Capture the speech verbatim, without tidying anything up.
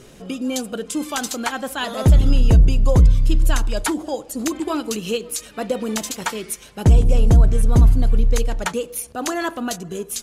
Big nails, but the true fans from the other side. They're telling me you're a big goat. Keep it up, you're too hot. Who do you want to hate? But then when I take a set, but guy guy nowadays, mama funa kunipeleka pa date. But when I up on my debate.